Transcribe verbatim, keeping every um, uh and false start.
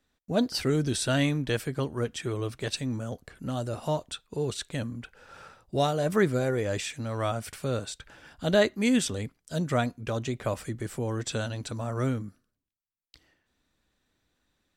went through the same difficult ritual of getting milk, neither hot or skimmed, while every variation arrived first, and ate muesli and drank dodgy coffee before returning to my room.